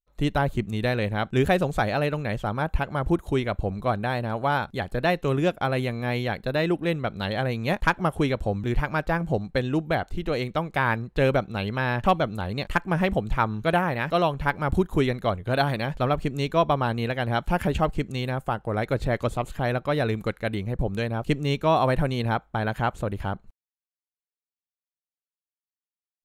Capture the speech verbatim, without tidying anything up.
ที่ใต้คลิปนี้ได้เลยครับหรือใครสงสัยอะไรตรงไหนสามารถทักมาพูดคุยกับผมก่อนได้นะว่าอยากจะได้ตัวเลือกอะไรยังไงอยากจะได้ลูกเล่นแบบไหนอะไรอย่างเงี้ยทักมาคุยกับผมหรือทักมาจ้างผมเป็นรูปแบบที่ตัวเองต้องการเจอแบบไหนมาชอบแบบไหนเนี่ยทักมาให้ผมทำก็ได้นะก็ลองทักมาพูดคุยกันก่อนก็ได้นะสำหรับคลิปนี้ก็ประมาณนี้แล้วกันครับถ้าใครชอบคลิปนี้นะฝากกดไลค์กดแชร์กด ซับสไครบ์ แล้วก็อย่าลืมกดกระดิ่งให้ผมด้วยนะครับคลิปนี้ก็เอาไว้เท่านี้ครับไปแล้วครับสวัสดีครับ